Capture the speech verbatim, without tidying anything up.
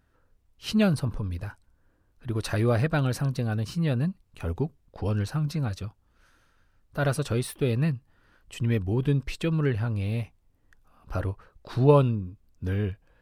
희년 선포입니다. 그리고 자유와 해방을 상징하는 희년은 결국 구원을 상징하죠. 따라서 저희 수도에는 주님의 모든 피조물을 향해 바로 구원을